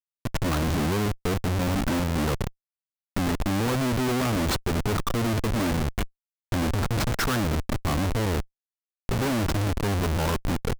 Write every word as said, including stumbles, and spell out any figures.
minds are really both of one and of the other. And they can more than be allowance for the difficulties of language and the difference of training upon the whole. The brain can improve of our people.